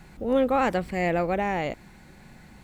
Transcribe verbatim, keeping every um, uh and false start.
ว่ามันก็อาจจะแฟร์เราก็ได้